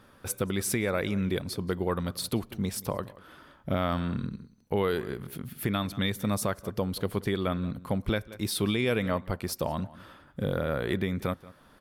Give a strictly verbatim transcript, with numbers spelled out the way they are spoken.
stabilisera Indien så begår de ett stort misstag. Um, och finansministern har sagt att de ska få till en komplett isolering av Pakistan uh, i det internationella